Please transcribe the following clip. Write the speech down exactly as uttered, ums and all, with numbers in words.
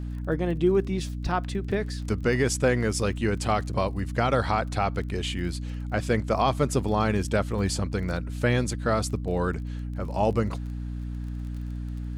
are going to do with these top two picks? The biggest thing is, like you had talked about, we've got our hot topic issues. I think the offensive line is definitely something that fans across the board have all been